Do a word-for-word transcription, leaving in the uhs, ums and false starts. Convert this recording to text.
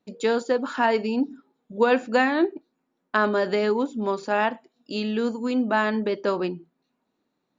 Joseph Haydn, Wolfgang Amadeus Mozart y Ludwig van Beethoven.